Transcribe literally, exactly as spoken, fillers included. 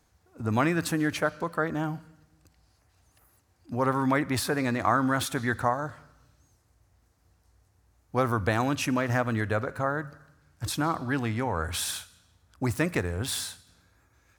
The money that's in your checkbook right now, whatever might be sitting in the armrest of your car, whatever balance you might have on your debit card, it's not really yours. We think it is.